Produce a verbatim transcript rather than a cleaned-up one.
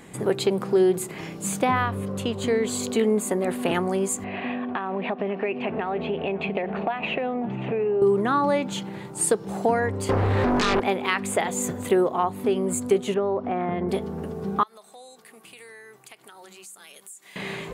which includes staff, teachers, students, and their families. Uh, we help integrate technology into their classroom through knowledge, support, um, and access through all things digital and on the whole computer technology science.